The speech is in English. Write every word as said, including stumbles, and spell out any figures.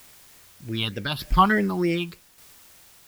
We had the best punter in the league.